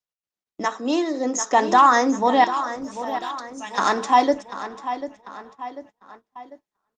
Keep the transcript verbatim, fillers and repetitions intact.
Nach mehreren Skandalen wurde er seine Anteile